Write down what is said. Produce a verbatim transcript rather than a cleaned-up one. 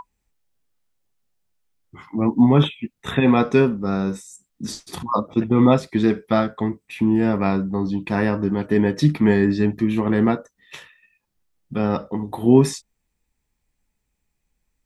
Moi, moi, je suis très matheux. Bah, c- je trouve un peu dommage que j'ai pas continué bah, dans une carrière de mathématiques, mais j'aime toujours les maths. Bah, en gros, si-